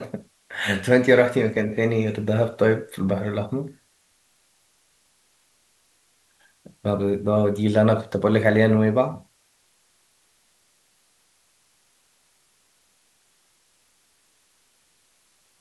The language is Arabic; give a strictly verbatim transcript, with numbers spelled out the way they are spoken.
طب انتي رحتي مكان تاني غير دهب طيب في البحر الأحمر؟ طب ده دي اللي أنا كنت بقولك عليها، نويبع.